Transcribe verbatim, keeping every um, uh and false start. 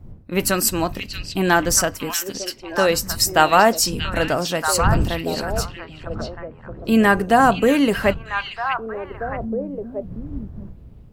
Ведь он смотрит, и надо соответствовать. То есть вставать и продолжать все контролировать. Иногда Белли хотела...